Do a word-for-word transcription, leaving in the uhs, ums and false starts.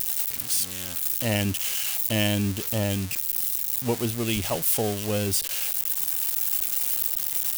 Yeah. And and and what was really helpful was